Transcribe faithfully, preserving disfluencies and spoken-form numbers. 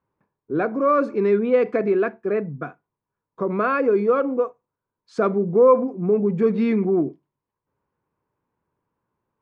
Lagros ina wiye kadi Lac Redba ko maayo yongo sabu goobu mo ngu jogii ngu.